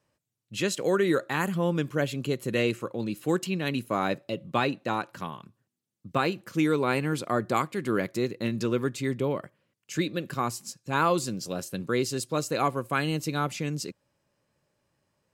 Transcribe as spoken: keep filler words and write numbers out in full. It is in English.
Just order your at-home impression kit today for only fourteen ninety-five at Byte dot com. Byte clear liners are doctor-directed and delivered to your door. Treatment costs thousands less than braces, plus they offer financing options.